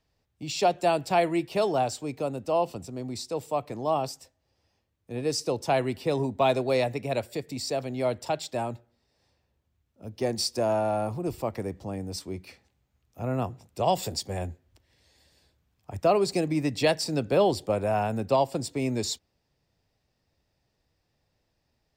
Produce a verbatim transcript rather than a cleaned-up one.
He shut down Tyreek Hill last week on the Dolphins. I mean, we still fucking lost. And it is still Tyreek Hill, who, by the way, I think had a fifty-seven-yard touchdown against, uh, who the fuck are they playing this week? I don't know. Dolphins, man. I thought it was going to be the Jets and the Bills, but uh, and the Dolphins being this